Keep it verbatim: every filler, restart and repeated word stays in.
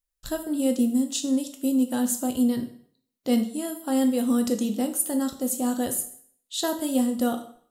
treffen hier die Menschen nicht weniger als bei ihnen. Denn hier feiern wir heute die längste Nacht des Jahres, Shab-e Yalda,